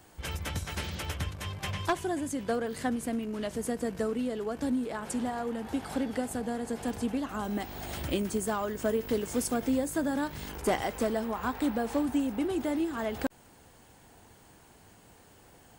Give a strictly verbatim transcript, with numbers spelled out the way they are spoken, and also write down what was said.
أفرزت الدورة الخامسة من منافسات الدوري الوطني اعتلاء أولمبيك خريبكا صدارة الترتيب العام. انتزاع الفريق الفوسفاتي الصدارة تأتى له عقب فوزه بميدانه على الكوكب